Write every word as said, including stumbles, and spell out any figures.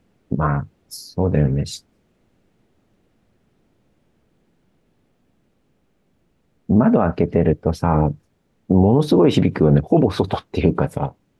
まあ、そうだよね。し窓開けてるとさ、ものすごい響くよね。ほぼ外っていうかさ。